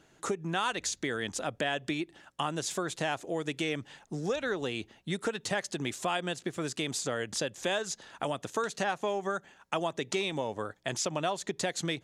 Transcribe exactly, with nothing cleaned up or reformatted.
could not experience a bad beat on this first half or the game. Literally, you could have texted me five minutes before this game started and said, Fez, I want the first half over. I want the game over. And someone else could text me,